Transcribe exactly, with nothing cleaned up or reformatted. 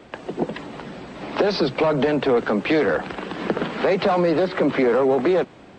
This is plugged into a computer. They tell me this computer will be at